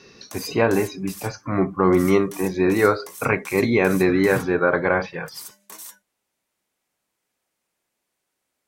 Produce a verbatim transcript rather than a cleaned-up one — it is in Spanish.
especiales vistas como provenientes de Dios requerían de días de dar gracias.